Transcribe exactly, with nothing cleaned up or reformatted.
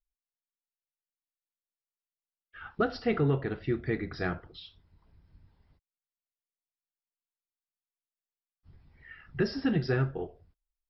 Let's take a look at a few pig examples. This is an example